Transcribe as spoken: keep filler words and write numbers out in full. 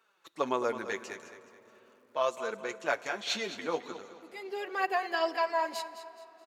Kutlamalarını bekledi. Bazıları beklerken şiir bile okudu. Bugün durmadan dalgalan